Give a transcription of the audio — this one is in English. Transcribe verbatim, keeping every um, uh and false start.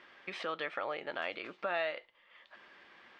you feel differently than I do, but